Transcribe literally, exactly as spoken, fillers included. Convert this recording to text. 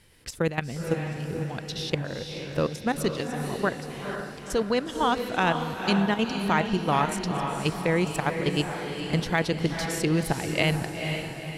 for them, and so they want to share those messages and what works. So Wim Hof, um, in ninety-five, he lost his wife very sadly and tragically to suicide. And